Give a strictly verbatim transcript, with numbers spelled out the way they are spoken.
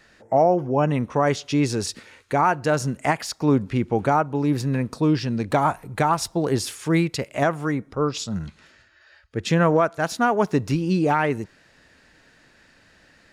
All one in Christ Jesus. God doesn't exclude people. God believes in inclusion. The go- gospel is free to every person. But you know what? That's not what the D E I...